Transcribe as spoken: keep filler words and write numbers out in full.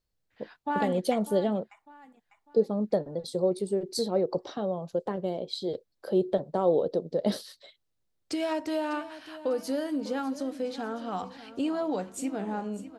我感觉这样子让对方等的时候，就是至少有个盼望，说大概是可以等到我，对不对？对啊，对啊，我觉得你这样做非常好，因为我基本上